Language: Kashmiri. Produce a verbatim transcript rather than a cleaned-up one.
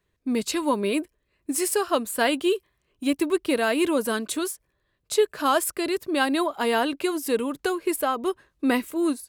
مےٚ چھےٚ وۄمید ز سۄ ہمسایگی ییٚتہ بہٕ کرایہ روزان چھس، چھ خاص کٔرتھ میانیو عیال كیو ضروٗرتو حسابہٕ محفوظ۔